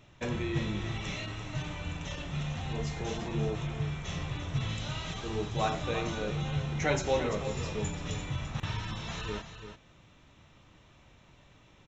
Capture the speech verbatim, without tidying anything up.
And the what's called the little, the little black thing, the, the transponder, I think it's called.